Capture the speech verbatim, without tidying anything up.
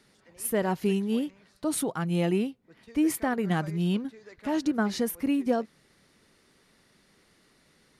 Serafíni, to sú anjeli, tí stáli nad ním, každý mal šesť krídel.